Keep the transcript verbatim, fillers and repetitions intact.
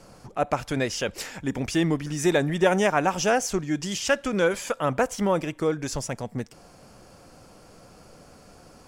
appartenait. Les pompiers mobilisés la nuit dernière à Larjas, au lieu dit Châteauneuf, un bâtiment agricole de cent cinquante mètres carrés.